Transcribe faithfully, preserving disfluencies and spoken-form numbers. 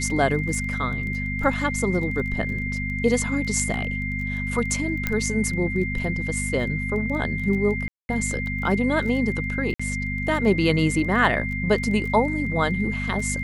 Philip's letter was kind, perhaps a little repentant. It is hard to say, for ten persons will repent of a sin for one who will confess it. I do not mean to the priest. That may be an easy matter, but to the only one who has